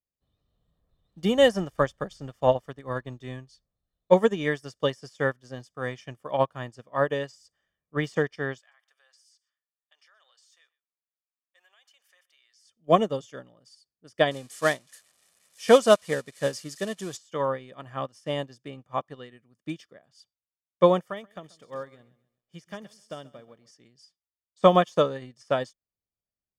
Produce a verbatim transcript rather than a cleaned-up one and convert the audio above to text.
Dina isn't the first person to fall for the Oregon dunes. Over the years, this place has served as inspiration for all kinds of artists, researchers, activists, and journalists too. In the nineteen fifties, one of those journalists, this guy named Frank, shows up here because he's going to do a story on how the sand is being populated with beach grass. But when Frank comes to Oregon, he's kind of stunned by what he sees. So much so that he decides